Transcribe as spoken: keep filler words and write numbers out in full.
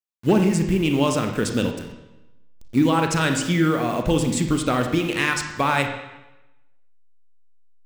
what his opinion was on Chris Middleton. You a lot of times hear uh, opposing superstars being asked by